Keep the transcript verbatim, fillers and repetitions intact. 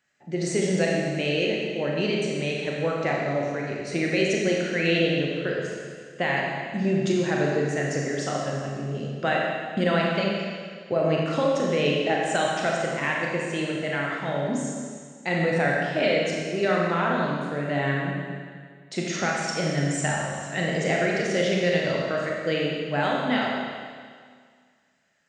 the decisions that you've made or needed to make have worked out well for you. So you're basically creating your proof that you do have a good sense of yourself and what you need. But, you know, I think when we cultivate that self-trust and advocacy within our homes and with our kids, we are modeling for them to trust in themselves. And is every decision going to go perfectly well? No.